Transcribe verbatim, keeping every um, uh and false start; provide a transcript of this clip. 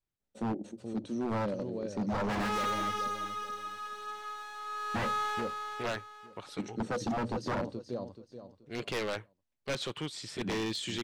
Faut, faut, faut toujours, euh, toujours ouais, essayer de l'avoir. Ouais, ouais, forcément. Je peux facilement te perdre. Ok, ouais. Ouais, surtout si c'est des sujets